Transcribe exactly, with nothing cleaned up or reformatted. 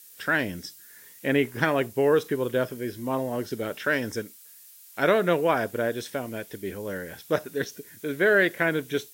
trains. And he kind of like bores people to death with these monologues about trains. And I don't know why, but I just found that to be hilarious. But there's, there's very kind of just